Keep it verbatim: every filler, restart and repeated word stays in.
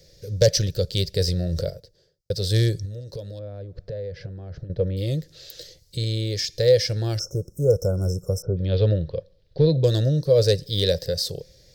becsülik a kétkezi munkát. Tehát az ő munkamoráljuk teljesen más, mint a miénk, és teljesen másképp értelmezik azt, hogy mi az a munka. Korukban a munka az egy életre szól.